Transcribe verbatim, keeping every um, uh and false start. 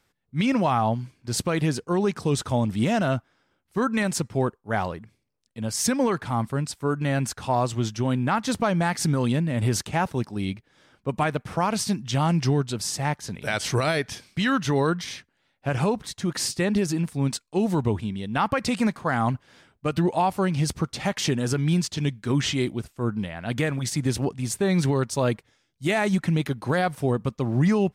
Meanwhile, despite his early close call in Vienna, Ferdinand's support rallied. In a similar conference, Ferdinand's cause was joined not just by Maximilian and his Catholic League, but by the Protestant John George of Saxony. That's right. Beer George had hoped to extend his influence over Bohemia, not by taking the crown, but through offering his protection as a means to negotiate with Ferdinand. Again, we see this, these things where it's like, yeah, you can make a grab for it, but the real